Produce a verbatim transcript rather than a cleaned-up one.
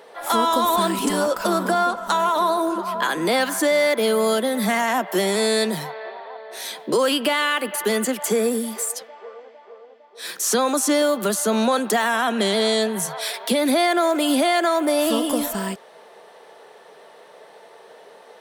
On you go on. I never said it wouldn't happen. Boy, you got expensive taste. Some are silver, some on diamonds. Can't handle me, handle me. Vocal Fight.